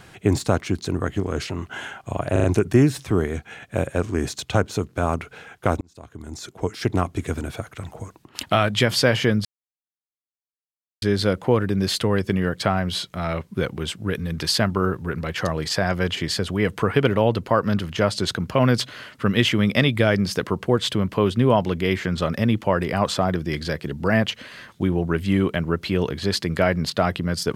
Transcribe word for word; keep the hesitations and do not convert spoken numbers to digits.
in statutes and regulation, uh, and that these three, uh, at least, types of bad guidance documents, quote, should not be given effect, unquote. Uh, Jeff Sessions is uh, quoted in this story at the New York Times uh, that was written in December, written by Charlie Savage. He says, "We have prohibited all Department of Justice components from issuing any guidance that purports to impose new obligations on any party outside of the executive branch. We will review and repeal existing guidance documents that